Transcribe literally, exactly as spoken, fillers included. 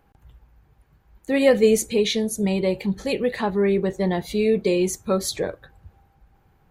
Three of these patients made a complete recovery within a few days post-stroke.